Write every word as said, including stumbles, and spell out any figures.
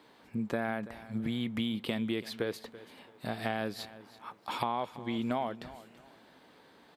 that V B can be expressed uh, as half V naught